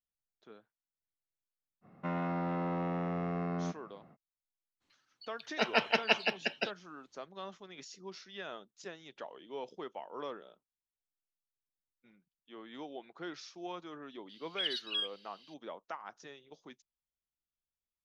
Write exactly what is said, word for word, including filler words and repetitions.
对，是的。但是这个，但是不行，但是咱们刚才说那个西河实验，建议找一个会玩的人。嗯，有一个我们可以说就是有一个位置的难度比较大，建议一个会。